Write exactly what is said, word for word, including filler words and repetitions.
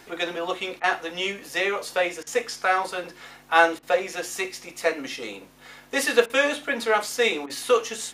we're going to be looking at the new Xerox Phaser six thousand and Phaser sixty ten machine. This is the first printer I've seen with such a